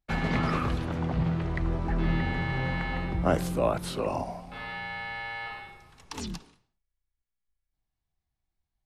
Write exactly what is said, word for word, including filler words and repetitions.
I thought so.